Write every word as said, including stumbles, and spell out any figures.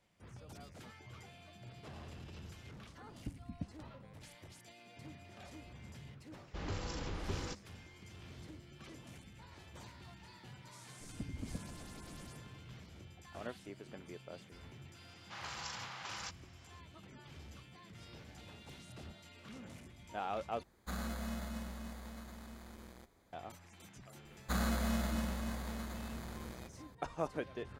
Still have some more. I wonder if Steve is going to be a buster. No, I was... I was yeah. Oh, it did.